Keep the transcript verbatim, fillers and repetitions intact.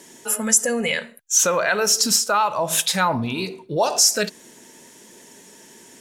from Estonia. So Alice, to start off, tell me, what's that